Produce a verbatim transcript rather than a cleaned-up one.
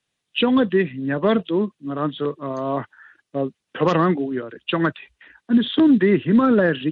종아데 냐바르도 나란서 아 타바랑고 요래 종아데 아니 손데 히말라야